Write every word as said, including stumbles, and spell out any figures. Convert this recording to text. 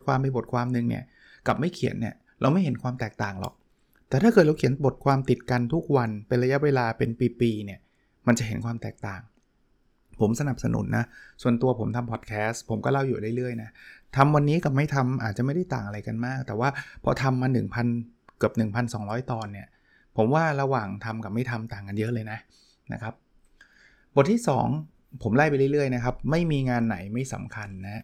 ความไปบทความนึงเนี่ยกับไม่เขียนเนี่ยเราไม่เห็นความแตกต่างหรอกแต่ถ้าเกิดเราเขียนบทความติดกันทุกวันเป็นระยะเวลาเป็นปีๆเนี่ยมันจะเห็นความแตกต่างผมสนับสนุนนะส่วนตัวผมทำพอดแคสต์ผมก็เล่าอยู่เรื่อยๆนะทำวันนี้กับไม่ทำอาจจะไม่ได้ต่างอะไรกันมากแต่ว่าพอทำมา หนึ่งพัน เกือบ หนึ่งพันสองร้อย ตอนเนี่ยผมว่าระหว่างทำกับไม่ทำต่างกันเยอะเลยนะนะครับบทที่สองผมไล่ไปเรื่อยๆนะครับไม่มีงานไหนไม่สำคัญนะ